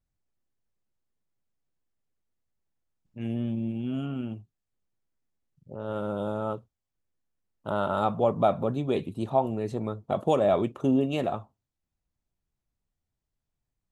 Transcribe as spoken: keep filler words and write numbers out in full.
อืมเอ่ออ่าบอดแบบบอดี้เวทอยู่ที่ห้องเลยใช่ไหมแบบพวกอะไรอะวิดพื้นเงี้ยเหรอ